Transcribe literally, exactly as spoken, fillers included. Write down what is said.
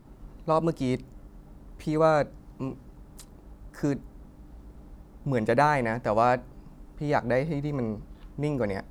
รอบเมื่อกี้พี่ว่าคือเหมือนจะได้นะแต่ว่าพี่อยากได้ที่ที่มันนิ่งกว่านี้